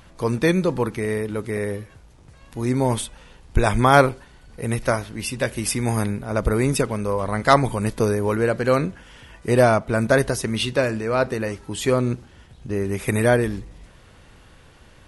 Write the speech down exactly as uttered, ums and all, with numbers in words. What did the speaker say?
contento porque lo que pudimos plasmar en estas visitas que hicimos en, a la provincia cuando arrancamos con esto de volver a Perón, era plantar esta semillita del debate, la discusión, de, de generar el,